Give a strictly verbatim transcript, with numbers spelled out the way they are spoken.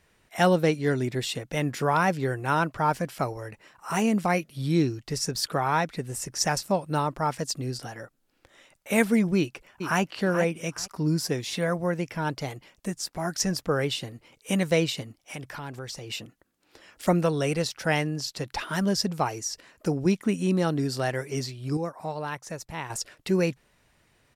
elevate your leadership, and drive your nonprofit forward, I invite you to subscribe to the Successful Nonprofits newsletter. Every week, I curate exclusive, share-worthy content that sparks inspiration, innovation, and conversation. From the latest trends to timeless advice, the weekly email newsletter is your all-access pass to a